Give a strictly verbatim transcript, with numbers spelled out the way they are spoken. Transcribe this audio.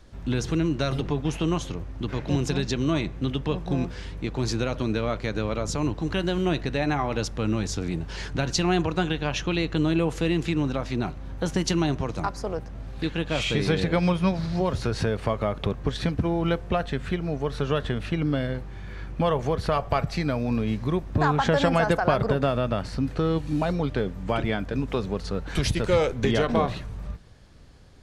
Le spunem, dar după gustul nostru, după cum uh-huh. înțelegem noi, nu după uh-huh. cum e considerat undeva că e adevărat sau nu, cum credem noi, că de-aia ne-au ales pe noi să vină. Dar cel mai important, cred că a școlii, e că noi le oferim filmul de la final. Asta e cel mai important. Absolut. Eu cred că asta și e... să știi că mulți nu vor să se facă actori, pur și simplu le place filmul, vor să joace în filme, mă rog, vor să aparțină unui grup da, și așa mai departe. Da, da, da. Sunt uh, mai multe variante, nu toți vor să... Tu știi să că degeaba...